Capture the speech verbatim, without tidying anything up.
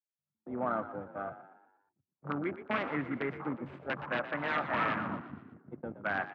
You want to avoid that. Her weak point is you basically just stretch that thing out and it does that.